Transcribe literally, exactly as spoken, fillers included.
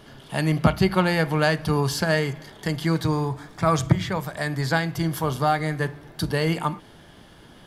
And in particular, I would like to say thank you to Klaus Bischoff and design team Volkswagen that today I'm